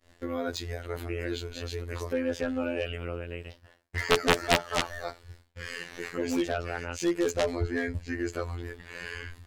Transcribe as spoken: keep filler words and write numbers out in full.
Pero la chilla, Rafa. Sí, eso, eso, sí, me estoy deseando leer el libro de Leire. Con muchas ganas. Sí que estamos bien, sí que estamos bien.